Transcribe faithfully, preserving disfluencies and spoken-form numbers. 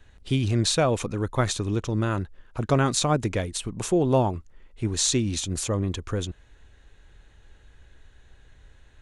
He himself, at the request of the little man, had gone outside the gates, but before long he was seized and thrown into prison.